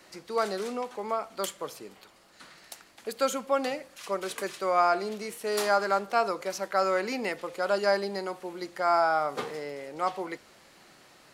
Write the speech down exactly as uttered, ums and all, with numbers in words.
sitúa en el uno coma dos por ciento. Esto supone, con respecto al índice adelantado que ha sacado el I N E, porque ahora ya el I N E no publica, eh, no ha publicado